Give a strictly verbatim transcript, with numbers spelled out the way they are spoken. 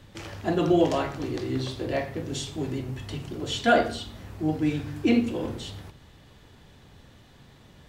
And the more likely it is that activists within particular states will be influenced